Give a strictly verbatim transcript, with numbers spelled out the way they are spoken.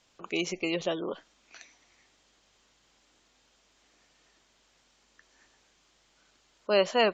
porque dice que Dios la ayuda. Puede ser,